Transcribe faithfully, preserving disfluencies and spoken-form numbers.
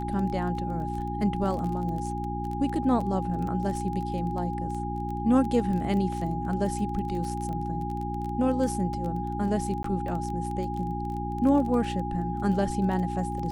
come down to earth and dwell among us. We could not love him unless he became like us, nor give him anything unless he produced something, nor listen to him unless he proved us mistaken, nor worship him unless he manifested his